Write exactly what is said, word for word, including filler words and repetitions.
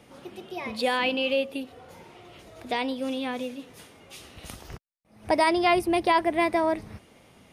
जा ही नहीं रही थी, पता नहीं क्यों नहीं आ रही थी, पता नहीं गाइस मैं क्या कर रहा था। और